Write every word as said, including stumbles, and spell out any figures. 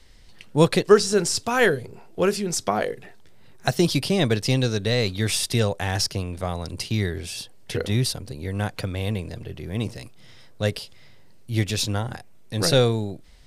Well, can, versus inspiring. What if you inspired? I think you can, but at the end of the day, you're still asking volunteers to True. do something. You're not commanding them to do anything. Like, you're just not. And right. so